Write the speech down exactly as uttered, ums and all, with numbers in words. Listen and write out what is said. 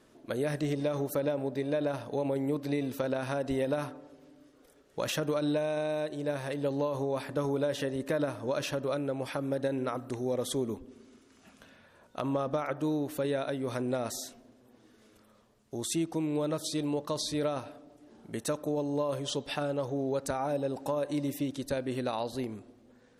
من يهده الله فلا مضل له ومن يضلل فلا هادي له وأشهد أن لا إله إلا الله وحده لا شريك له وأشهد أن محمدا عبده ورسوله أما بعد فيا أيها الناس أوصيكم ونفسي المقصرة بتقوى الله سبحانه وتعالى القائل في كتابه العظيم